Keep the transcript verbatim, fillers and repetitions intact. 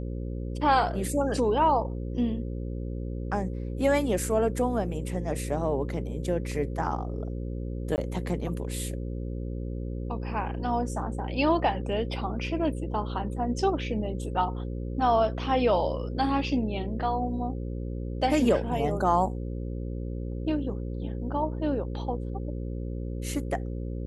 它你说了，主要，嗯嗯，因为你说了中文名称的时候，我肯定就知道了。对，它肯定不是。OK，那我想想，因为我感觉常吃的几道韩餐就是那几道。那我它有，那它是年糕吗？但是它有它年糕，又有年糕，它又有泡菜。是的。